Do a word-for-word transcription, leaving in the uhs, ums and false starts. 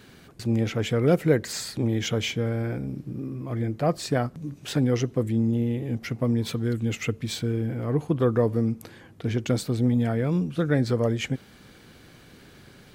Zmniejsza się refleks, zmniejsza się orientacja. Seniorzy powinni przypomnieć sobie również przepisy o ruchu drogowym, które się często zmieniają. Zorganizowaliśmy